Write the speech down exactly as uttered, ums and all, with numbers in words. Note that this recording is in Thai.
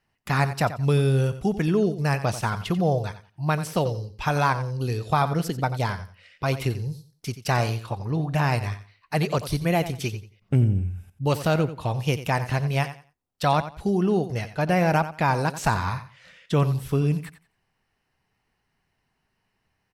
การจับมือผู้เป็นลูกนานกว่าสามชั่วโมงอ่ะมันส่งพลังหรือความรู้สึกบางอย่างไปถึงจิตใจของลูกได้นะอันนี้อดคิดไม่ได้จริงๆอืมบทสรุปของเหตุการณ์ครั้งนี้จอร์จผู้ลูกเนี่ยก็ได้รับการรักษาจนฟื้น